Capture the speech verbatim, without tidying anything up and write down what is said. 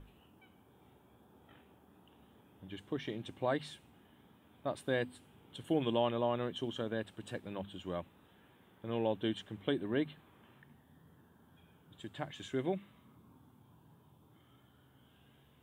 and just push it into place. That's there to form the liner liner. It's also there to protect the knot as well. And all I'll do to complete the rig is to attach the swivel.